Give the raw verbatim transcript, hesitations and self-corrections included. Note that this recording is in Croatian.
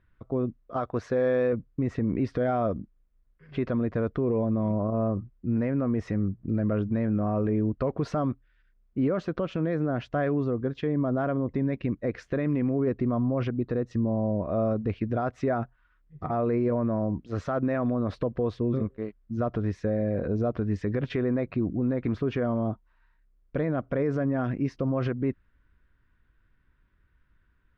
Ako, ako se, mislim, isto ja čitam literaturu ono dnevno, mislim, ne baš dnevno, ali u toku sam i još se točno ne zna šta je uzrok grčevima. Naravno u tim nekim ekstremnim uvjetima može biti recimo dehidracija, ali ono, za sad nemam ono sto posto uzroke, zato ti se, zato ti se grči, ili neki, u nekim slučajevima prenaprezanja isto može biti.